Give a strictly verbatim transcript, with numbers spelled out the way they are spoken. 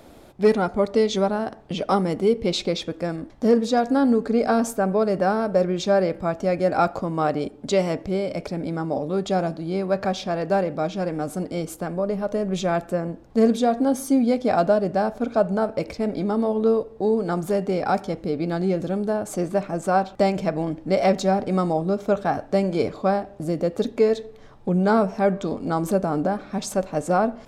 وی راپورت جوارا ج آمده پیشکش بکم. دهلبجارتنا نوکری استانبول دا بربجار پارتیا گل آکوماری جه پی اکرم اماموغلو جارادوی وکا شاردار باجار مزن استانبول هات دهلبجارتن. دهلبجارتنا سی و یک اداره دا فرقد ناو اکرم اماموغلو و نامزد آکپی بینالی یلدرم دا سیزده هزار دنگ هبون. لی افجار اماموغلو فرقه دنگ خو زیده تر کر و ناو هر دو نامزدان دا هشتصد هزار